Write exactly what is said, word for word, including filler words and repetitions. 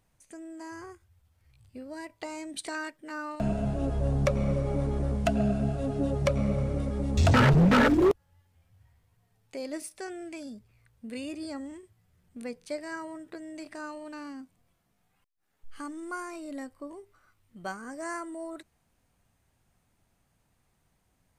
Your time start now. తెలుస్తుంది వీర్యం వెచ్చగా ఉంటుంది కావున. అమ్మాయిలకు బాగా మూర్